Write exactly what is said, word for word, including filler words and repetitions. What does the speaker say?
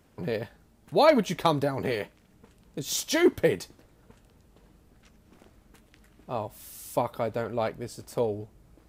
Here. Why would you come down here? It's stupid! Oh, fuck, I don't like this at all.